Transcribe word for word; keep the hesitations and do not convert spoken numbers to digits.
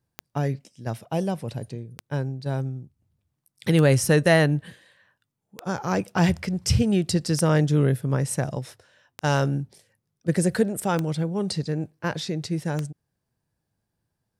I love I love what I do. And um, anyway, so then I, I had continued to design jewellery for myself um, because I couldn't find what I wanted. And actually in two thousand